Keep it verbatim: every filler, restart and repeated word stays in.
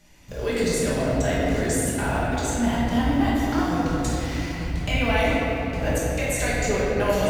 We could just go on a day cruise. Uh, we're just going to head down your mouth. Um, anyway, let's get straight to it. No